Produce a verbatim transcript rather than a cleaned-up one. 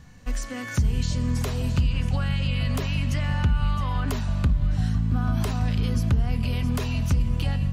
Expectations, they keep weighing me down. My heart is begging me to get